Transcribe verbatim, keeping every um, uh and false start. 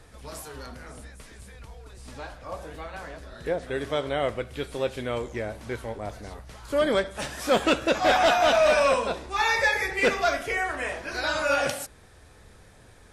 Plus thirty-five an hour. Is that? Oh, thirty-five an hour, yeah. Yeah, thirty-five an hour, but just to let you know, yeah, this won't last an hour. So anyway, so... oh! Why do I gotta get beat up by the cameraman? This is not us!